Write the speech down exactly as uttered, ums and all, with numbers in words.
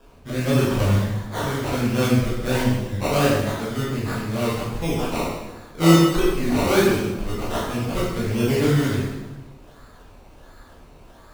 And another time, Superman learned that Ben was excited and looking for no support. Who quickly persuaded the Pope and put them living a movie.